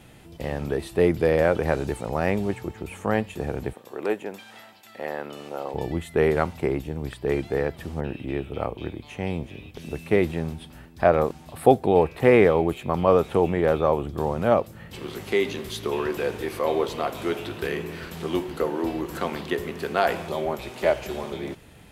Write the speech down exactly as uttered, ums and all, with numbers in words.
And they stayed there. They had a different language, which was French. They had a different religion. And uh, well, we stayed, I'm Cajun, we stayed there two hundred years without really changing. The Cajuns had a, a folklore tale, which my mother told me as I was growing up. It was a Cajun story that if I was not good today, the loup-garou would come and get me tonight. I wanted to capture one of these.